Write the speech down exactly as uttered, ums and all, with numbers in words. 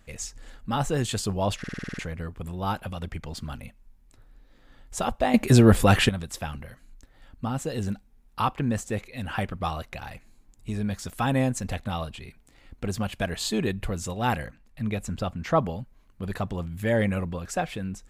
case. Masa is just a Wall Street trader with a lot of other people's money. SoftBank is a reflection of its founder. Masa is an optimistic and hyperbolic guy. He's a mix of finance and technology, but is much better suited towards the latter and gets himself in trouble, with a couple of very notable exceptions,